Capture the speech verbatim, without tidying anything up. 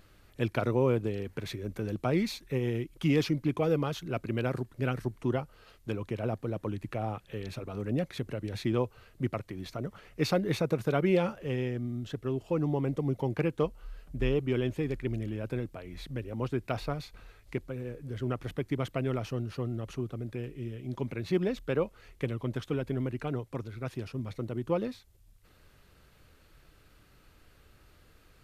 el cargo de presidente del país, eh, y eso implicó además la primera ru- gran ruptura de lo que era la, la política eh, salvadoreña, que siempre había sido bipartidista, ¿no? Esa, esa tercera vía eh, se produjo en un momento muy concreto de violencia y de criminalidad en el país. Veníamos de tasas que eh, desde una perspectiva española son, son absolutamente eh, incomprensibles, pero que en el contexto latinoamericano, por desgracia, son bastante habituales.